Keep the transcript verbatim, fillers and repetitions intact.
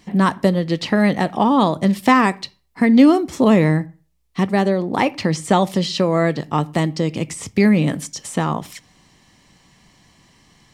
not been a deterrent at all. In fact, her new employer had rather liked her self-assured, authentic, experienced self.